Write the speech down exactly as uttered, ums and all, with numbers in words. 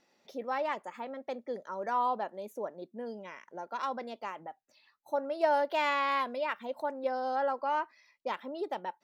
คิดว่าอยากจะให้มันเป็นกึ่ง outdoor แบบในสวนนิดหนึ่งอะแล้วก็เอาบรรยากาศแบบคนไม่เยอะแกไม่อยากให้คนเยอะแล้วก็อยากให้มีแต่แบบ